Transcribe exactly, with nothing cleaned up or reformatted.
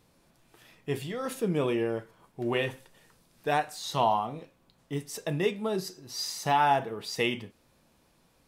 If you're familiar with that song, it's Enigma's Sad or Satan.